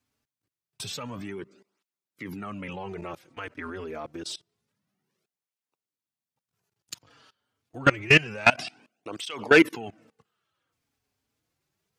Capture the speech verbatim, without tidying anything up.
To some of you, if you've known me long enough, it might be really obvious. We're going to get into that. I'm so grateful